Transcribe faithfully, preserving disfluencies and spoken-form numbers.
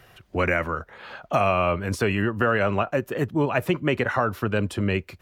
whatever. Um, and so you're very unlikely, it, it will, I think, make it hard for them to make